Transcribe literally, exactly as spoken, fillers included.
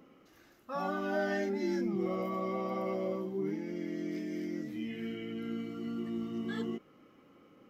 I'm in love with you.